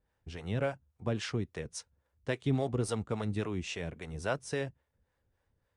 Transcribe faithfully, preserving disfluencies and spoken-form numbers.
Женера – большой ТЭЦ. Таким образом, командирующая организация